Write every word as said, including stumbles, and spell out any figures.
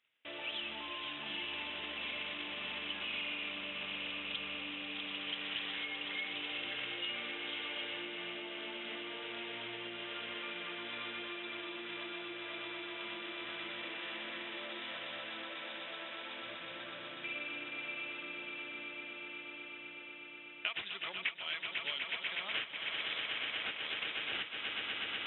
Herzlich willkommen beim